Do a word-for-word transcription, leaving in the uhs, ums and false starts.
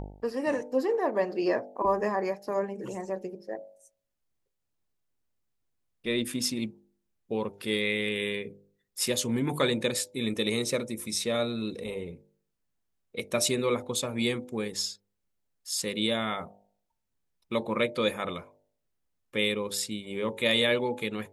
¿Tú sí, te- tú sí intervendrías o dejarías todo en la inteligencia artificial? Qué difícil, porque si asumimos que la, inter- la inteligencia artificial eh, está haciendo las cosas bien, pues sería lo correcto dejarla. Pero si veo que hay algo que no